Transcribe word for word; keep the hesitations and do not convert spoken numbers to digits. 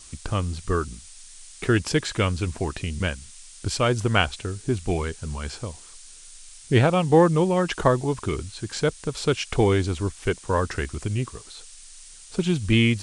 tons burden. Carried six guns and fourteen men, besides the master, his boy, and myself. We had on board no large cargo of goods, except of such toys as were fit for our trade with the negroes, such as beads,